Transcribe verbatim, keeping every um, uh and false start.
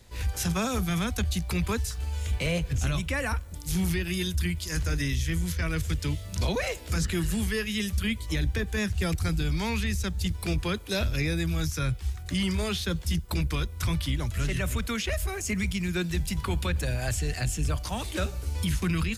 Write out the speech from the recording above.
Ça va, Vava, ta petite compote? Eh, c'est alors... nickel, hein? Vous verriez le truc. Attendez, je vais vous faire la photo. Bah oui. Parce que vous verriez le truc. Il y a le pépère qui est en train de manger sa petite compote, là. Regardez-moi ça. Il mange sa petite compote, tranquille, en plein. C'est de la photo chef, hein? C'est lui qui nous donne des petites compotes à seize heures trente, là. Il faut nourrir